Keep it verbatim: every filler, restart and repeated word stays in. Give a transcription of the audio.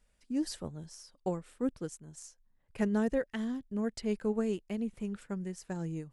Usefulness or fruitlessness can neither add nor take away anything from this value.